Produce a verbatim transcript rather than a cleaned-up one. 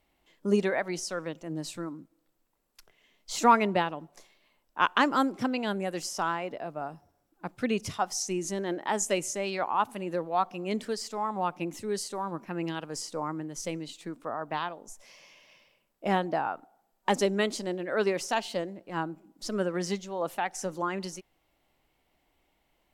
leader, every servant in this room. Strong in battle. I'm, I'm coming on the other side of a, a pretty tough season, and as they say, you're often either walking into a storm, walking through a storm, or coming out of a storm, and the same is true for our battles. And uh, as I mentioned in an earlier session, um, some of the residual effects of Lyme disease